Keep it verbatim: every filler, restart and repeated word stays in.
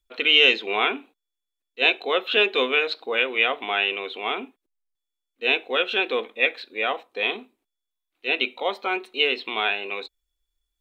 three here is one. Then coefficient of x squared, we have minus one. Then coefficient of x, we have ten. Then the constant here is minus